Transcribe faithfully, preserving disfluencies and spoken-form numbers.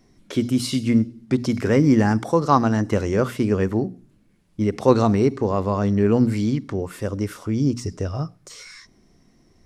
qui est issu d'une petite graine. Il a un programme à l'intérieur, figurez-vous. Il est programmé pour avoir une longue vie, pour faire des fruits, et cetera.